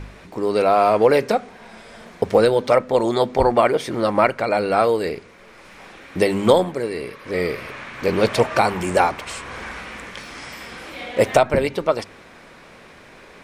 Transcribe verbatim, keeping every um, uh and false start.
Club de la boleta, o puede votar por uno o por varios sin una marca al lado de, del nombre de, de, de nuestros candidatos. Está previsto para que